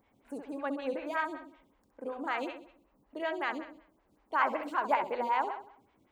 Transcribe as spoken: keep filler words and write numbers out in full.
สุทธิมณีหรือยังรู้ไหมเรื่องนั้นกลายเป็นข่าวใหญ่ไปแล้ว